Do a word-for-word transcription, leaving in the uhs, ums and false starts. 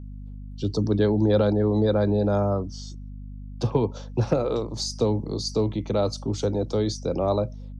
že to bude umieranie, umieranie na, to, na stov, stovky krát skúšanie to isté, no ale